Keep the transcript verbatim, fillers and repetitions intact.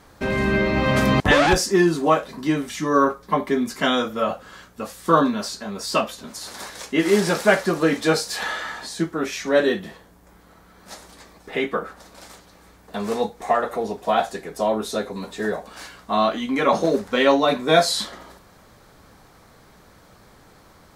And this is what gives your pumpkins kind of the, the firmness and the substance. It is effectively just super shredded paper and little particles of plastic. It's all recycled material. Uh, you can get a whole bale like this.